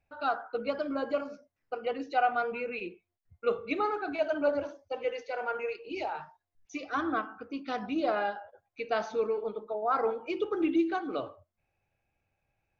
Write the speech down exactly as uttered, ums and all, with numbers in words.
kegiatan belajar terjadi secara mandiri. Loh, gimana kegiatan belajar terjadi secara mandiri? Iya, si anak ketika dia kita suruh untuk ke warung, itu pendidikan loh.